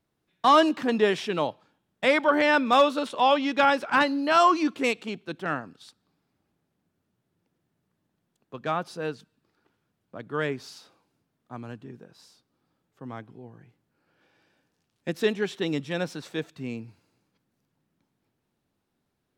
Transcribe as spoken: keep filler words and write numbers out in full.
Unconditional. Abraham, Moses, all you guys, I know you can't keep the terms. But God says, by grace, I'm going to do this for my glory. It's interesting in Genesis fifteen,